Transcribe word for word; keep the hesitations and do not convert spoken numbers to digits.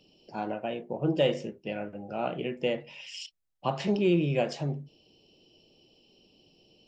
다 나가 있고 혼자 있을 때라든가 이럴 때 밥 챙기기가 참